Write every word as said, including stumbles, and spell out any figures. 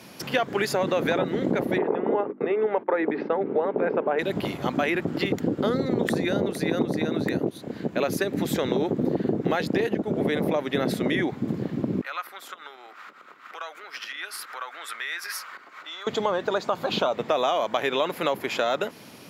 Que a Polícia Rodoviária nunca fez nenhuma, nenhuma proibição quanto a essa barreira aqui. Uma barreira de anos e anos e anos e anos e anos. Ela sempre funcionou, mas desde que o governo Flávio Dino assumiu, ela funcionou por alguns dias, por alguns meses, e ultimamente ela está fechada. Tá lá, ó, a barreira lá no final fechada.